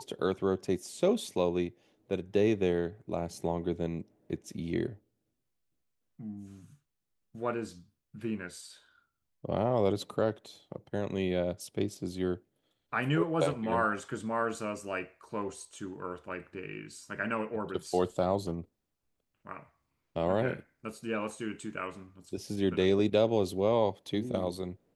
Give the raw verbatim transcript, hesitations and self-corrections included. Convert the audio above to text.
to Earth rotates so slowly that a day there lasts longer than its year? What is Venus? Wow, that is correct. Apparently, uh, space is your I knew it wasn't here. Mars because Mars has like close to Earth-like days. Like I know it To orbits. four thousand. Wow. All Okay. right. Let's yeah, let's do it two thousand. That's This is your good. daily double as well, Ooh. two thousand.